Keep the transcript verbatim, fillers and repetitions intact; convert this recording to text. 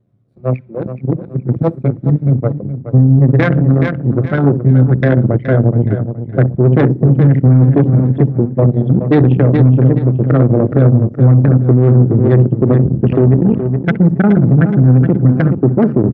Не зря, не зря, заставилась именно такая большая воронка. Так, получается, получается, что мы успешно успешно исполнение. Следующая ошибка как раз была связана с марсианской логикой. Я сейчас куда-то спешу увидеть. Как ни странно, внимательно изучить марсианскую почву,